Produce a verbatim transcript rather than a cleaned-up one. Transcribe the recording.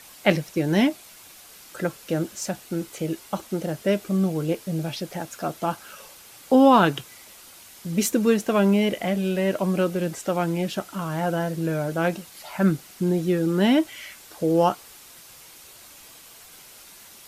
ellevte juni klokken sytten til atten tretti på Nordli Universitetsgata. Og hvis du bor i Stavanger eller området rundt Stavanger, så er jeg der lørdag femtende juni på